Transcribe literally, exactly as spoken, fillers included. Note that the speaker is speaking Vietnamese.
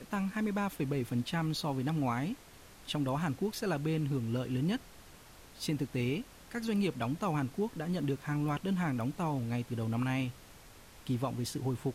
tăng hai mươi ba phẩy bảy phần trăm so với năm ngoái, trong đó Hàn Quốc sẽ là bên hưởng lợi lớn nhất. Trên thực tế, các doanh nghiệp đóng tàu Hàn Quốc đã nhận được hàng loạt đơn hàng đóng tàu ngay từ đầu năm nay. Kỳ vọng về sự hồi phục